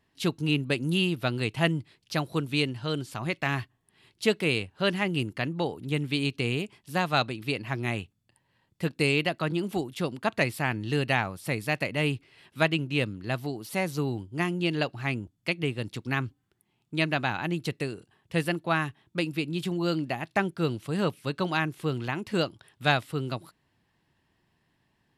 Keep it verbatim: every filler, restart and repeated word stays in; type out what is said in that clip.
chục nghìn bệnh nhi và người thân trong khuôn viên hơn sáu hectare. Chưa kể hơn hai nghìn cán bộ nhân viên y tế ra vào bệnh viện hàng ngày. Thực tế đã có những vụ trộm cắp tài sản lừa đảo xảy ra tại đây và đỉnh điểm là vụ xe dù ngang nhiên lộng hành cách đây gần chục năm. Nhằm đảm bảo an ninh trật tự, thời gian qua, Bệnh viện Nhi Trung ương đã tăng cường phối hợp với Công an phường Láng Thượng và phường Ngọc